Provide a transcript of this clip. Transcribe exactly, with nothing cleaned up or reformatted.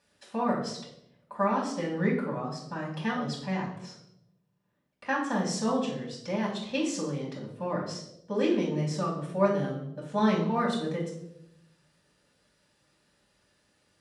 Forest, crossed and recrossed by countless paths. Katsai's soldiers dashed hastily into the forest, believing they saw before them the flying horse with its